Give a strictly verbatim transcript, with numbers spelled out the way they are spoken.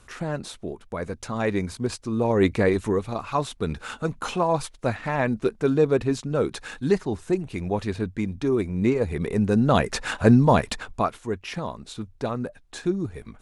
transport by the tidings Mister Lorry gave her of her husband, and clasped the hand that delivered his note, little thinking what it had been doing near him in the night, and might, but for a chance, have done to him.